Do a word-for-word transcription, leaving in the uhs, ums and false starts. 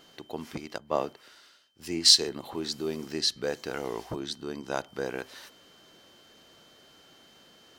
to compete about this and who is doing this better or who is doing that better.